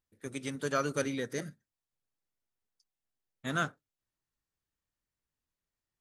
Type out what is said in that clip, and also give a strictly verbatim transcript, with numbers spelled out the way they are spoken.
क्योंकि जिन तो जादू कर ही लेते हैं, है ना।